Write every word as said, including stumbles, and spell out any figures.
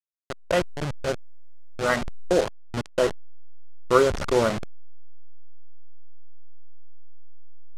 ranked fourth in the state career scoring.